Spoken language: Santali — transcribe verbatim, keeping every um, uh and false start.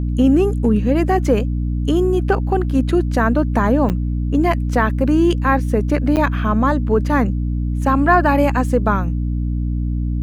ᱤᱧᱤᱧ ᱩᱭᱦᱟᱹᱨ ᱮᱫᱟ ᱡᱮ ᱤᱧ ᱱᱤᱛᱚᱜ ᱠᱷᱚᱱ ᱠᱤᱪᱷᱩ ᱪᱟᱸᱫᱳ ᱛᱟᱭᱚᱢ ᱤᱧᱟᱹᱜ ᱪᱟᱹᱠᱨᱤ ᱟᱨ ᱥᱮᱪᱮᱫ ᱨᱮᱭᱟᱜ ᱦᱟᱢᱟᱞ ᱵᱳझᱟᱧ ᱥᱟᱢᱲᱟᱣ ᱫᱟᱲᱮᱭᱟᱜᱼᱟ ᱥᱮ ᱵᱟᱝ ᱾